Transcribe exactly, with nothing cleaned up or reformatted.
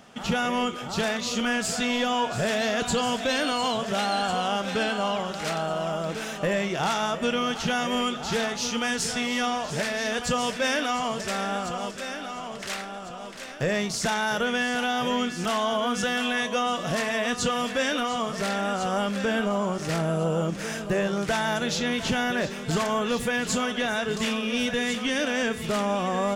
کمون چشم سیاه تو بنازم بنازم ای ابرو کمون چشم سیاه تو بنازم ای سر برمون ناز نگاه تو بنازم بنازم دل در شکن زلف تو گردیده گرفتار